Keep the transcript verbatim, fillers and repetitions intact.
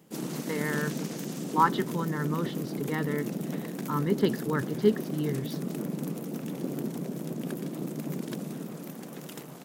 They're logical and their emotions together. Um, it takes work. It takes years.